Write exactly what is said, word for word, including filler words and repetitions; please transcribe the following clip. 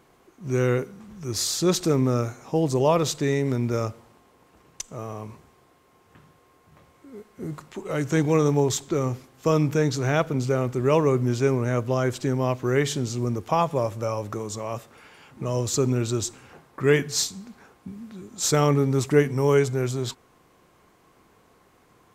the, the system uh, holds a lot of steam, and uh, um, I think one of the most uh, fun things that happens down at the Railroad Museum when we have live steam operations is when the pop-off valve goes off, and all of a sudden there's this great sound and this great noise, and there's this